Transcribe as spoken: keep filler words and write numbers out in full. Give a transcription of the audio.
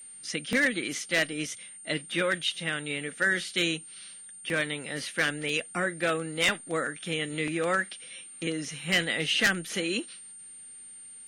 security studies at Georgetown University. Joining us from the Argo Network in New York is Hena Shamsi.